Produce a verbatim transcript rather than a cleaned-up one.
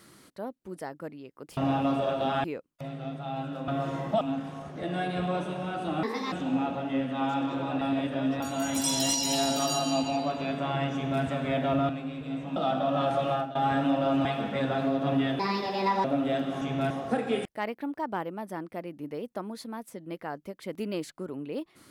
पूजा गरिएको थियो। कार्यक्रमका बारेमा जानकारी दिँदै तमु समाज सिडनीका अध्यक्ष दिनेश गुरुङले